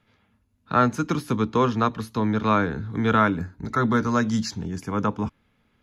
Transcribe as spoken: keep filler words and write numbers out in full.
А цитрусовые тоже напросто умирали. умирали. Ну, как бы это логично, если вода плохая.